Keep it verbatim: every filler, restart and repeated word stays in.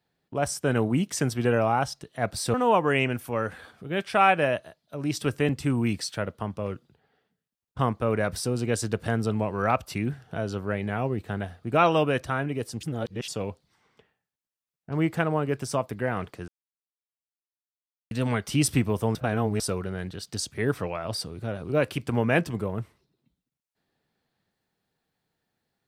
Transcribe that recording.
less than a week since we did our last episode. I don't know what we're aiming for. We're going to try to, at least within two weeks, try to pump out pump out episodes. I guess it depends on what we're up to. As of right now, we kind of, we got a little bit of time to get some dish, so, and we kind of want to get this off the ground because we didn't want to tease people with only I know we episode and then just disappear for a while. So we gotta we gotta keep the momentum going.